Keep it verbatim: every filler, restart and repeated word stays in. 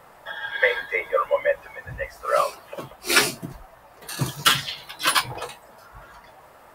maintain your momentum in the next round.